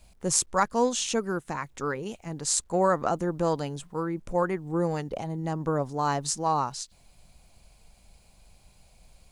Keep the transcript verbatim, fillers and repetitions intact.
The Spreckels Sugar Factory and a score of other buildings were reported ruined and a number of lives lost.